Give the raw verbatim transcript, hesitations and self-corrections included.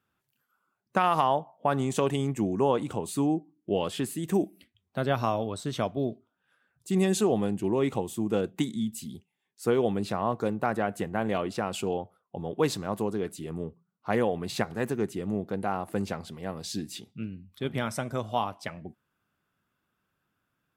大家好，欢迎收听乳酪一口酥，我是 C 兔。大家好，我是小布。今天是我们乳酪一口酥的第一集，所以我们想要跟大家简单聊一下说我们为什么要做这个节目，还有我们想在这个节目跟大家分享什么样的事情。嗯，就是平常上课话讲不